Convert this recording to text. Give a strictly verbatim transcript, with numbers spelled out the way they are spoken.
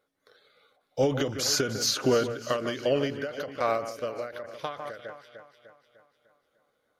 Ogibsid squid are the only decapods that lack a pocket.